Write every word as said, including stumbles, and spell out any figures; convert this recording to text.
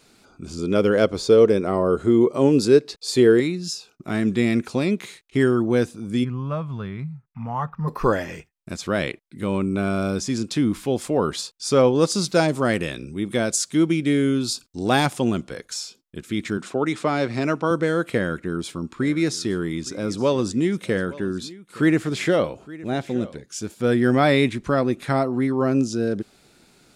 This is another episode in our Who Owns It series. I am Dan Klink, here with the lovely Mark McCrae. That's right, going uh, season two full force. So let's just dive right in. We've got Scooby-Doo's Laugh-O-Lympics. It featured forty-five Hanna-Barbera characters from previous series, as well as new characters created for the show. Laugh-O-Lympics. If uh, you're my age, you probably caught reruns. Uh,